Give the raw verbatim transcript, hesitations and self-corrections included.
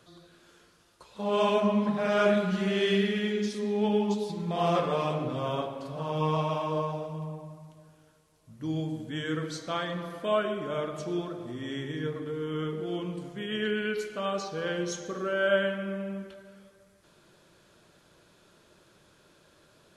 Komm, Herr Jesus, Maranatha. Du wirfst dein Feuer zur Erde und willst, dass es brennt.